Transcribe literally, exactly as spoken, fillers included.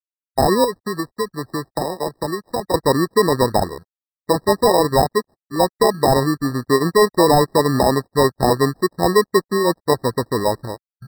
आइए इसकी विस्तृत विशेषताओं और समीक्षा पर करीब से नजर डालें। प्रोसेसर और ग्राफिक्स, लैपटॉप बारह जीबी के इंटेल कोर आई seven minus twelve thousand six hundred fifty H processor से लैस है,